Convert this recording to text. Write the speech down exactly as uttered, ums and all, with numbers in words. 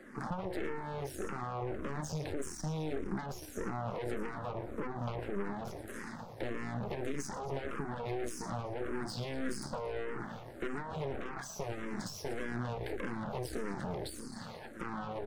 The point is, um, as you can see, this uh, is a rather old microwave, and in these old microwaves, uh, what was used are beryllium oxide ceramic uh, insulators. Uh,